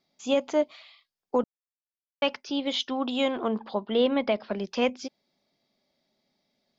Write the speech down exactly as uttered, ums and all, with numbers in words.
oder retrospektive Studien und Probleme der Qualitätssicherung